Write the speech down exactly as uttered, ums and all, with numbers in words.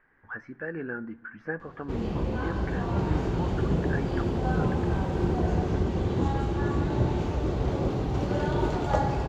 Le principal est l'un des plus importants monuments néoclassiques construits à Istanbul.